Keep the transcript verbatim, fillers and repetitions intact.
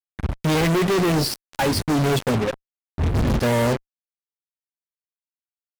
He ended his high school years there. The